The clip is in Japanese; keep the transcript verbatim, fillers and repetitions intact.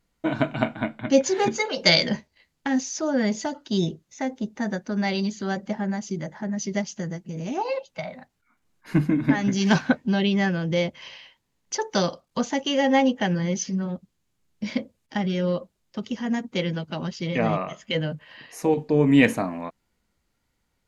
別々みたいな。あ、そうだね。さっき、さっきただ隣に座って話だ、話し出しただけで、えー、みたいな感じのノリなので、ちょっとお酒が何かの絵師のあれを解き放ってるのかもしれないんでいやすけど、相当みえさんは